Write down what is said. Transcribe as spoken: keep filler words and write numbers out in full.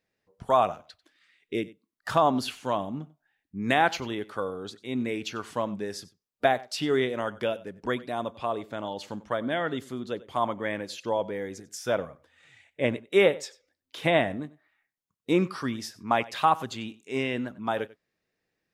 product. It comes from, naturally occurs in nature from this bacteria in our gut that break down the polyphenols from primarily foods like pomegranates, strawberries, et cetera. And it can increase mitophagy in mitochondria.